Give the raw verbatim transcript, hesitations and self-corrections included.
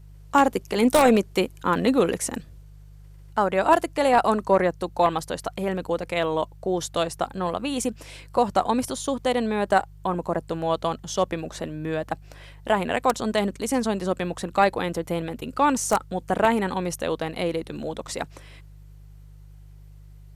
Artikkelin toimitti Anni Gulliksen. Audioartikkelia on korjattu kolmastoista helmikuuta kello kuusitoista nolla viisi. Kohta omistussuhteiden myötä on korjattu muotoon sopimuksen myötä. Rähinä Records on tehnyt lisensointisopimuksen Kaiku Entertainmentin kanssa, mutta Rähinän omistajuuteen ei liity muutoksia.